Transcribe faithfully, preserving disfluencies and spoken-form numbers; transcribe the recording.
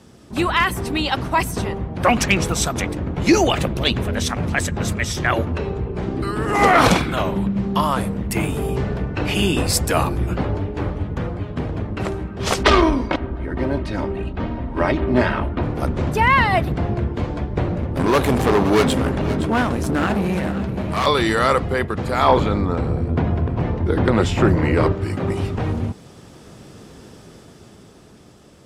You asked me a question. Don't change the subject. You are to blame for this unpleasantness, Miss Snow. No, I'm D. He's dumb. You're gonna tell me right now. Uh, Dad! I'm looking for the woodsman. Well, he's not here. Holly, you're out of paper towels and uh, they're gonna string me up, Bigby.